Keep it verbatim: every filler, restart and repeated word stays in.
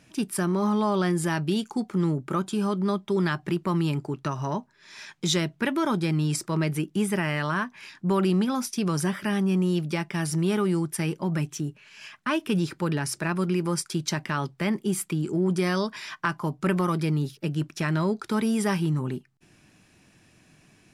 Tiť sa mohlo len za výkupnú protihodnotu na pripomienku toho, že prvorodení spomedzi Izraela boli milostivo zachránení vďaka zmierujúcej obeti, aj keď ich podľa spravodlivosti čakal ten istý údel ako prvorodených Egypťanov, ktorí zahynuli.